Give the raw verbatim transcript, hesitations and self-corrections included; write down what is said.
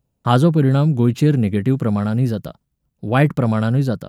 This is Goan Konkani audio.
हाचो परिणाम गोंयचेर नॅगेटिव्ह प्रमाणांनीय जाता, वायट प्रमाणानूय जाता.